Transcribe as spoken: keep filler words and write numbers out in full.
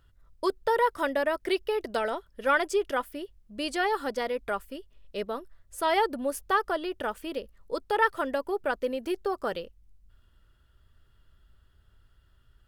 ଉତ୍ତରାଖଣ୍ଡର କ୍ରିକେଟ୍ ଦଳ ରଣଜୀ ଟ୍ରଫି, ବିଜୟ ହଜାରେ ଟ୍ରଫି ଏବଂ ସୟଦ ମୁସ୍ତାକ ଅଲି ଟ୍ରଫିରେ ଉତ୍ତରାଖଣ୍ଡକୁ ପ୍ରତିନିଧିତ୍ୱ କରେ ।